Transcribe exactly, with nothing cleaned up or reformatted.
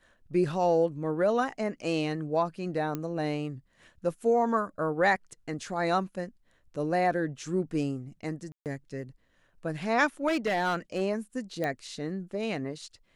Behold Marilla and Anne walking down the lane, the former erect and triumphant, the latter drooping and dejected. But halfway down, Anne's dejection vanished,